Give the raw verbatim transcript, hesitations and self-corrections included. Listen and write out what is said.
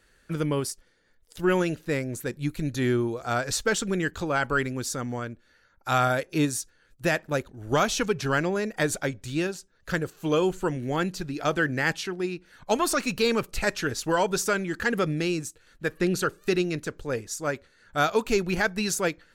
One of the most thrilling things that you can do, uh, especially when you're collaborating with someone, uh, is that like rush of adrenaline as ideas kind of flow from one to the other naturally, almost like a game of Tetris, where all of a sudden you're kind of amazed that things are fitting into place. Like, uh, okay, we have these like